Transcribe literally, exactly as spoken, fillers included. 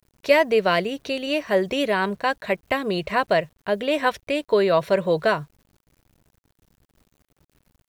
क्या दिवाली के लिए हल्दीराम का खट्टा मीठा पर अगले हफ्ते कोई ऑफ़र होगा?